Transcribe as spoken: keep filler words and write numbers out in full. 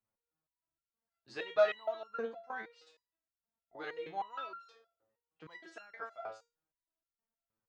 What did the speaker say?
Does anybody know a Levitical priest? We're going to need one of those to make the sacrifice.